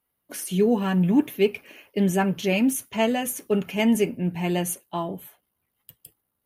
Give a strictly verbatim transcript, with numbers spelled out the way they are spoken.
Johann Ludwig im Sankt James Palace und Kensington Palace auf.